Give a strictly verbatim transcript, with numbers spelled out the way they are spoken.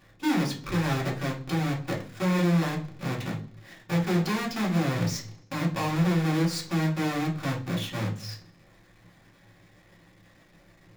He was proud of her dark but fairy-like pattern, of her dainty voice, and all her little schoolboy accomplishments.